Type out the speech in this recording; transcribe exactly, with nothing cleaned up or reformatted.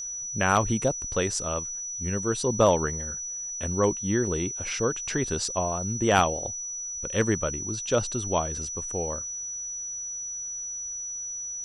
Now he got the place of universal bell ringer, and wrote yearly a short treatise on the owl, but everybody was just as wise as before.